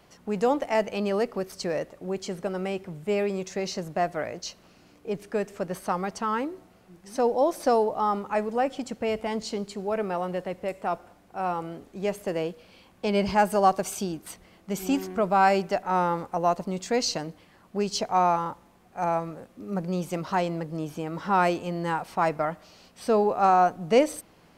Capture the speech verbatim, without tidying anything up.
We don't add any liquids to it, which is going to make a very nutritious beverage. It's good for the summertime. Mm-hmm. So also, um, I would like you to pay attention to watermelon that I picked up um, yesterday, and it has a lot of seeds. The seeds mm. provide um, a lot of nutrition, which are um, magnesium, high in magnesium, high in uh, fiber. So uh, this